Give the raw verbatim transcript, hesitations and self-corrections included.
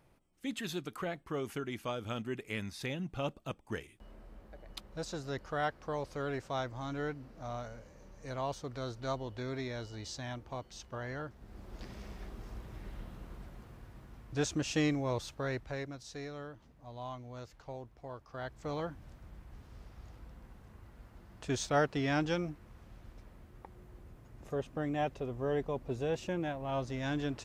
Features of the Crack Pro thirty-five hundred and SandPup upgrade. This is the Crack Pro thirty-five hundred. Uh, it also does double duty as the SandPup sprayer. This machine will spray pavement sealer along with cold pour crack filler. To start the engine, first bring that to the vertical position. That allows the engine to